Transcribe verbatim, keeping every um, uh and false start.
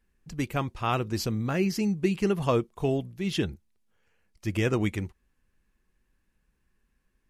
to become part of this amazing beacon of hope called Vision. Together we can